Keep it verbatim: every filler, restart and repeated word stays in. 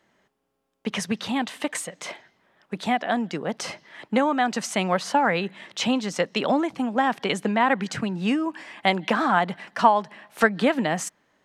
because we can't fix it. We can't undo it. No amount of saying we're sorry changes it. The only thing left is the matter between you and God called forgiveness.